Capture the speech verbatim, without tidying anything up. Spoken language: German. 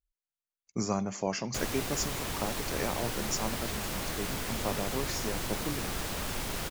Seine Forschungsergebnisse verbreitete er auch in zahlreichen Vorträgen und war dadurch sehr populär.